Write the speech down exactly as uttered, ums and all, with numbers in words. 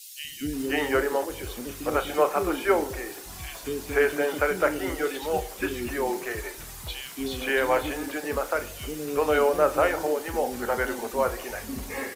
銀よりも無視し、私の諭しを受け入れ、聖戦された金よりも知識を受け入れ、知恵は真珠に勝り、どのような財宝にも比べることはできない。